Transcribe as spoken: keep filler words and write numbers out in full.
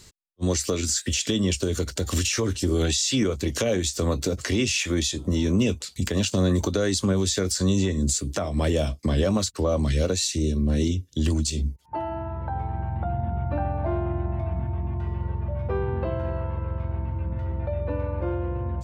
Может сложиться впечатление, что я как-то так вычеркиваю Россию, отрекаюсь, там, от, открещиваюсь от нее. Нет. И, конечно, она никуда из моего сердца не денется. Да, моя. Моя Москва, моя Россия, мои люди.